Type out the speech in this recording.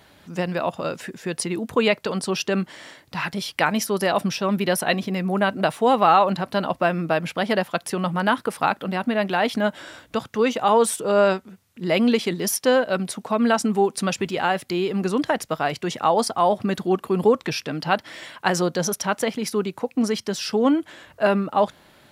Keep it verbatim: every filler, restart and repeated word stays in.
werden wir auch für, für C D U-Projekte und so stimmen. Da hatte ich gar nicht so sehr auf dem Schirm, wie das eigentlich in den Monaten davor war und habe dann auch beim, beim Sprecher der Fraktion nochmal nachgefragt. Und der hat mir dann gleich eine doch durchaus äh, längliche Liste ähm, zukommen lassen, wo zum Beispiel die AfD im Gesundheitsbereich durchaus auch mit Rot-Grün-Rot gestimmt hat. Also das ist tatsächlich so, die gucken sich das schon ähm, auch